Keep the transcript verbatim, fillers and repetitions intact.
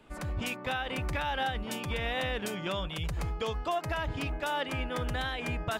光から逃げるようにどこか光のない場